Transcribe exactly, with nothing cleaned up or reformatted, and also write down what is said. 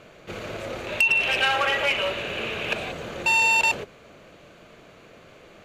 cuarenta y dos.